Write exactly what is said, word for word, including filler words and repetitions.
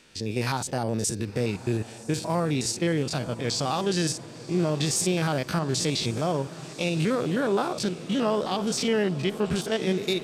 and get hostile when it's a debate. There's already a stereotype up there. So I was just, you know, just seeing how that conversation go. And you're you're allowed to, you know, I was hearing different perspectives.